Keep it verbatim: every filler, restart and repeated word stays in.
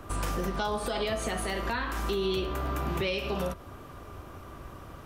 Entonces cada usuario se acerca y ve cómo